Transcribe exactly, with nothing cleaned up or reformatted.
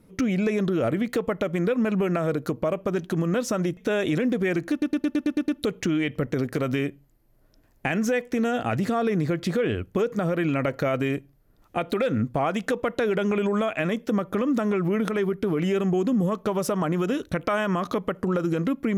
தொற்று இல்லை என்று அறிவிக்கப்பட்ட பின்னர் மெல்பர்ன் நகருக்கு பறப்பதற்கு முன்னர் சந்தித்த இரண்டு பேருக்கு தொற்று ஏற்பட்டிருக்கிறது. அன்சாக் தின அதிகாலை நிகழ்ச்சிகள் பெர்த் நகரில் நடக்காது. அத்துடன் பாதிக்கப்பட்ட இடங்களில் உள்ள அனைத்து மக்களும் தங்கள் வீடுகளை விட்டு வெளியேறும்போது முகக்கவசம் அணிவது கட்டாயமாக்கப்பட்டுள்ளது என்று